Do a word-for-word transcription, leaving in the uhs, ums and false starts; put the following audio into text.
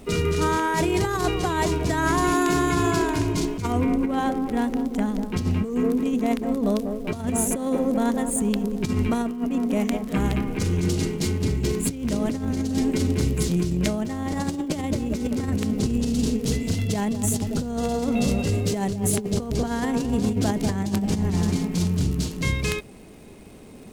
Harilah patah awak ranca muli hello paso basi mami ke hati sinona sinona ranggani mangi jan suko jan suko pai batang